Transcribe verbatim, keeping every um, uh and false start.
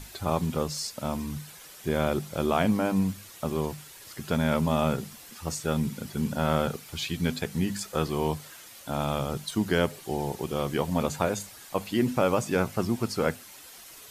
haben, dass ähm, der Lineman, also es gibt dann ja immer, hast ja den, äh, verschiedene Techniques, also äh, Two-Gap o- oder wie auch immer das heißt. Auf jeden Fall, was ich versuche zu er-